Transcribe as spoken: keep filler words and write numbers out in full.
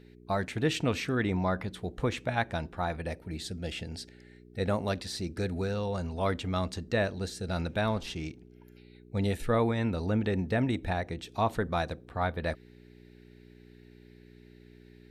Our traditional surety markets will push back on private equity submissions. They don't like to see goodwill and large amounts of debt listed on the balance sheet. When you throw in the limited indemnity package offered by the private equity